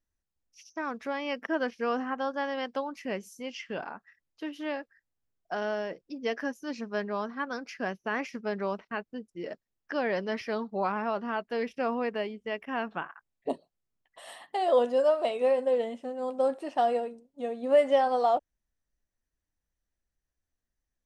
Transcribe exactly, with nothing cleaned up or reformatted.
上专业课的时候，他都在那边东扯西扯，就是呃一节课四十分钟，他能扯三十分钟他自己个人的生活，还有他对社会的一些看法。哎，我觉得每个人的人生中都至少有有一位这样的老师。